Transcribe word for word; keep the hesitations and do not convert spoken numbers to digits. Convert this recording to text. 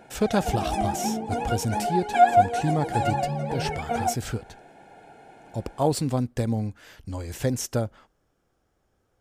Fürther Flachpass wird präsentiert vom Klimakredit der Sparkasse Fürth. Ob Außenwanddämmung, neue Fenster